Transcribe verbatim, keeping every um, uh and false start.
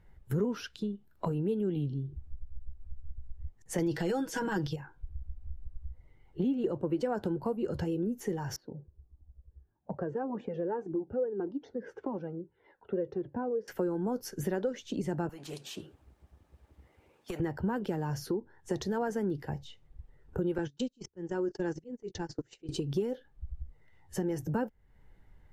Wróżki o imieniu Lili. Zanikająca magia. Lili opowiedziała Tomkowi o tajemnicy lasu. Okazało się, że las był pełen magicznych stworzeń, które czerpały swoją moc z radości i zabawy dzieci. Jednak magia lasu zaczynała zanikać, ponieważ dzieci spędzały coraz więcej czasu w świecie gier, zamiast bawić